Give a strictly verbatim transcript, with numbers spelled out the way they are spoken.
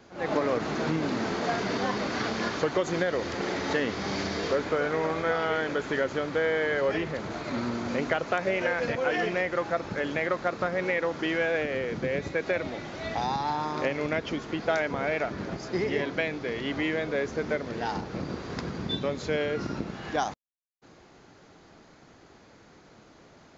De color. Mm. Soy cocinero. Sí. Pues estoy en una investigación de origen. Mm. En Cartagena hay un negro, el negro cartagenero vive de, de este termo. Ah. En una chuspita de madera. Sí. Y él vende y viven de este termo. Ya. Entonces, ya.